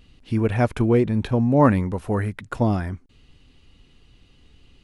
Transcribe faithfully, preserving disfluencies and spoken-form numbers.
He would have to wait until morning before he could climb.